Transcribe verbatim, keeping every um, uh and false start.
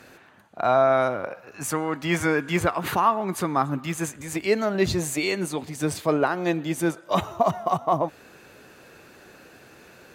äh, so diese, diese Erfahrung zu machen, dieses, diese innerliche Sehnsucht, dieses Verlangen, dieses oh,